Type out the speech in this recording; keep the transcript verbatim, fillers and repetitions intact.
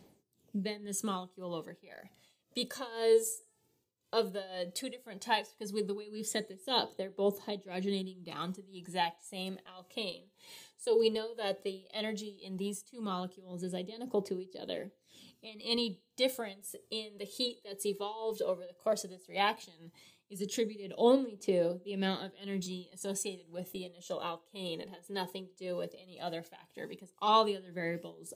than this molecule over here because of the two different types, because with the way we've set this up, they're both hydrogenating down to the exact same alkane. So we know that the energy in these two molecules is identical to each other. And any difference in the heat that's evolved over the course of this reaction is attributed only to the amount of energy associated with the initial alkane. It has nothing to do with any other factor because all the other variables